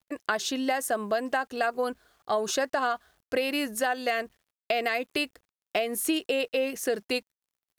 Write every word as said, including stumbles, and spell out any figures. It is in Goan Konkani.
आशिल्ल्या संबंदाक लागून अंशतः प्रेरीत जाल्ल्यान एनआयटीक एनसीएए सर्तीक